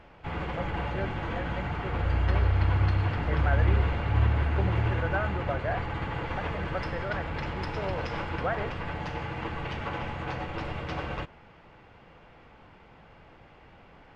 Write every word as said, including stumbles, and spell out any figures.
En Madrid, como que se trataban de opacar, más que en Barcelona, que incluso iguales.